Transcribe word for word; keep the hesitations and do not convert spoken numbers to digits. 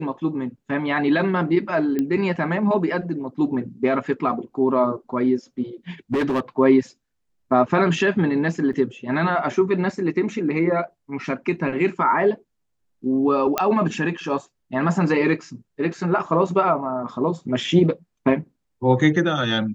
المطلوب منه، فاهم يعني؟ لما بيبقى الدنيا تمام هو بيأدي المطلوب منه، بيعرف يطلع بالكوره كويس، بي... بيضغط كويس. ف- فانا مش شايف من الناس اللي تمشي. يعني انا اشوف الناس اللي تمشي اللي هي مشاركتها غير فعاله و... او ما بتشاركش اصلا. يعني مثلا زي اريكسن اريكسن لا خلاص بقى، ما خلاص مشيه بقى، فاهم؟ هو كده كده يعني